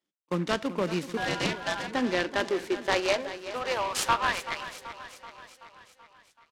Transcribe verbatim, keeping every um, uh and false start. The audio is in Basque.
Kontatuko dizute bertan gertatu zitzaien zure osaba eta